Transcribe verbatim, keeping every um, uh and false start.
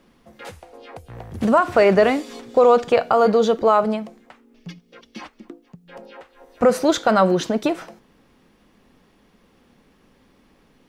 Два фейдери, короткі, але дуже плавні. Прослушка навушників.